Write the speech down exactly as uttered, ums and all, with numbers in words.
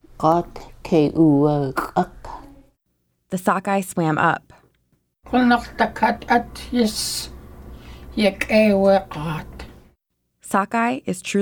The sockeye swam up. Sockeye is truly